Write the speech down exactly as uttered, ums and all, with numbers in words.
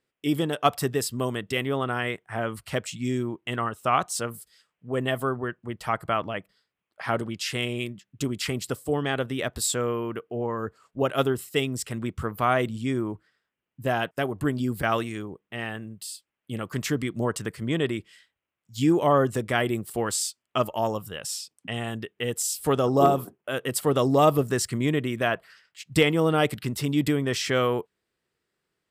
even up to this moment, Daniel and I have kept you in our thoughts of whenever we're, we talk about like, how do we change? Do we change the format of the episode, or what other things can we provide you that that would bring you value and, you know, contribute more to the community? You are the guiding force of all of this. And it's for the love, uh, it's for the love of this community that Daniel and I could continue doing this show.